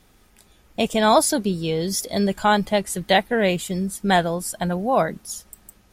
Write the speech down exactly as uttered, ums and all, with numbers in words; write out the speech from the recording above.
It can also be used in the context of decorations, medals, and awards.